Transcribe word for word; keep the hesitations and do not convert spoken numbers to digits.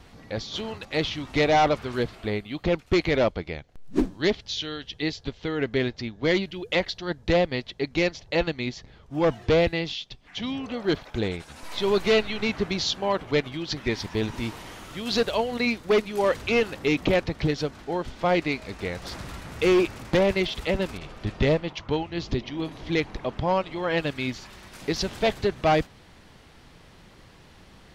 As soon as you get out of the Rift plane, you can pick it up again. Rift Surge is the third ability where you do extra damage against enemies who are banished to the Rift plane. So again, you need to be smart when using this ability. Use it only when you are in a Cataclysm or fighting against a banished enemy. The damage bonus that you inflict upon your enemies is affected by